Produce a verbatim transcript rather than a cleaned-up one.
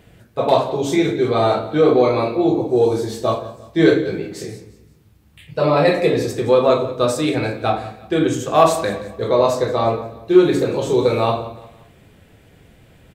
Tapahtuu siirtyvää työvoiman ulkopuolisista työttömiksi. Tämä hetkellisesti voi vaikuttaa siihen, että työllisyysaste, joka lasketaan työllisten osuutena